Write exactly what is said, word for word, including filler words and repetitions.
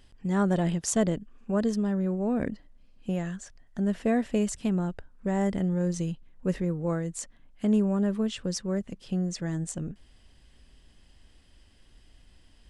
"Now that I have said it, what is my reward?" he asked, and the fair face came up, red and rosy, with rewards, any one of which was worth a king's ransom.